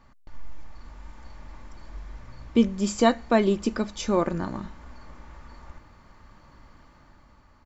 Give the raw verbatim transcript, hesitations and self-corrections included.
пятьдесят политиков черного